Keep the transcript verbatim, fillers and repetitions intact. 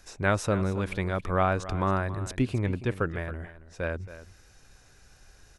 now suddenly lifting up her eyes to mine and speaking in a different manner, said,